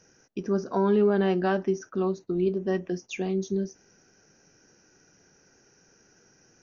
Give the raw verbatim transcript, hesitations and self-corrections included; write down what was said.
It was only when I got this close to it that the strangeness